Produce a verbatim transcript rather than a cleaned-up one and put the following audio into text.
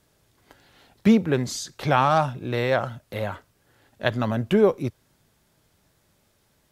Bibelens klare lære er, at når man dør i